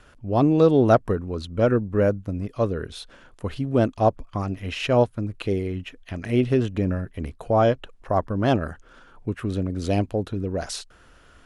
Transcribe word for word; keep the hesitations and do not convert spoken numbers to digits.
One little leopard was better bred than the others, for he went up on a shelf in the cage and ate his dinner in a quiet, proper manner, which was an example to the rest.